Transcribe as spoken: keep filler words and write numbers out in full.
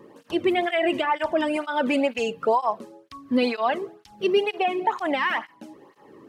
Ipinangre-regalo ko lang yung mga binibake ko. Ngayon, ibinibenta ko na.